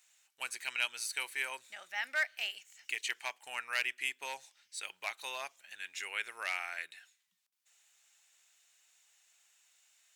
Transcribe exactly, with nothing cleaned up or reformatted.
When's it coming out, Missus Schofield? November eighth. Get your popcorn ready, people. So buckle up and enjoy the ride.